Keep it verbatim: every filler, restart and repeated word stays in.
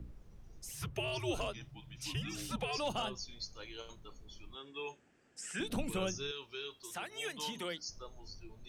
斯巴罗汉，秦斯巴罗汉。石童孙，三元骑队